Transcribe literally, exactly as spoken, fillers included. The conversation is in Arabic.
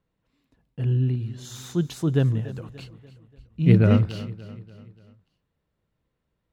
اللي صج صدمني هذوك إذا